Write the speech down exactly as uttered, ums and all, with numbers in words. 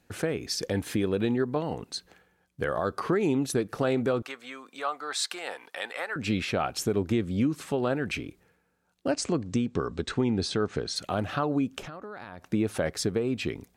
your face and feel it in your bones. There are creams that claim they'll give you younger skin and energy shots that'll give youthful energy. Let's look deeper between the surface on how we counteract the effects of aging.